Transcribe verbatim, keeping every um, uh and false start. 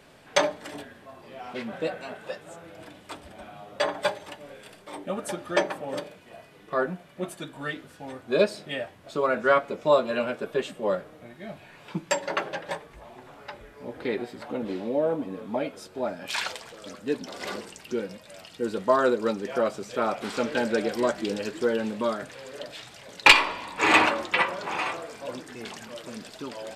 Doesn't fit, that fits. Now what's the grate for? Pardon? What's the grate for? This? Yeah. So when I drop the plug, I don't have to fish for it. There you go. Okay, this is going to be warm and it might splash. It didn't. That's good. There's a bar that runs across the top, and sometimes I get lucky and it hits right on the bar. Okay, I'm putting the filter.